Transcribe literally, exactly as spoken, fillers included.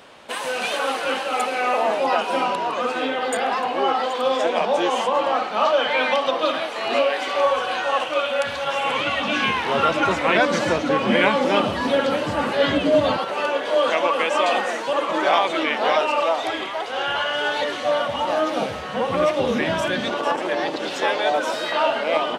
Ja, das, das brennt natürlich. Ja, ja. Aber besser als der Haselweg, ja, ist klar. Und das Problem ist, der Wind, der Wind wird sehr, das, ja.